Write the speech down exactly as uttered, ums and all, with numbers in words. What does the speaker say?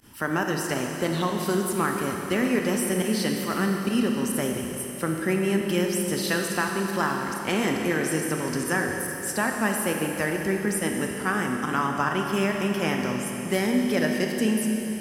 For Mother's Day, then Whole Foods Market. They're your destination for unbeatable savings. From premium gifts to show-stopping flowers and irresistible desserts. Start by saving thirty-three percent with Prime on all body care and candles. Then get a fifteen